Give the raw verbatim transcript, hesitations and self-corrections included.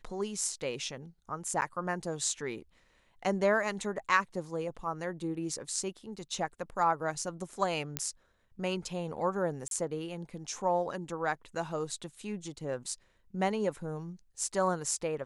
police station on Sacramento Street, and there entered actively upon their duties of seeking to check the progress of the flames, maintain order in the city, and control and direct the host of fugitives, many of whom, still in a state of